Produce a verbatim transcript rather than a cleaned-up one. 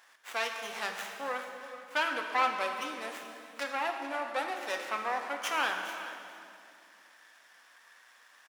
Psyche henceforth, frowned upon by Venus, derived no benefit from all her charms.